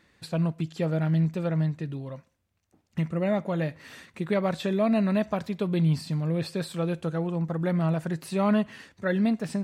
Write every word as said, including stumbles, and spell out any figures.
Quest'anno picchia veramente veramente duro. Il problema qual è? Che qui a Barcellona non è partito benissimo, lui stesso l'ha detto che ha avuto un problema alla frizione, probabilmente senza